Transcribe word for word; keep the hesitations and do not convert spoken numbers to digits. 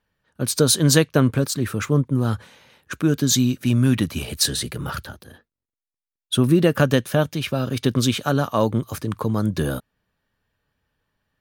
Als das Insekt dann plötzlich verschwunden war, spürte sie, wie müde die Hitze sie gemacht hatte. Sowie der Kadett fertig war, richteten sich alle Augen auf den Kommandeur.